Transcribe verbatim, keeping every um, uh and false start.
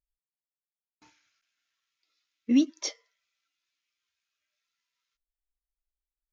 huit